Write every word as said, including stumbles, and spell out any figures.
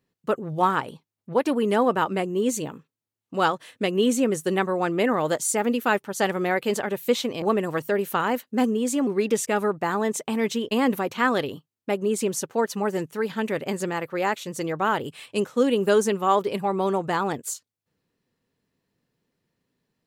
But why? What do we know about magnesium? Well, magnesium is the number one mineral that seventy-five percent of Americans are deficient in. Women over thirty-five, magnesium will rediscover balance, energy, and vitality. Magnesium supports more than three hundred enzymatic reactions in your body, including those involved in hormonal balance.